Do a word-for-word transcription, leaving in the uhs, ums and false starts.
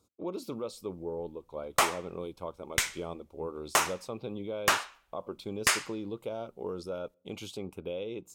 what does the rest of the world look like? We haven't really talked that much beyond the borders. Is that something you guys opportunistically look at, or is that interesting today? It's